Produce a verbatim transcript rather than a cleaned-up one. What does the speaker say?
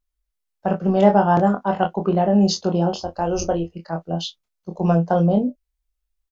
Per primera vegada es recopilaren historials de casos verificables, documentalment,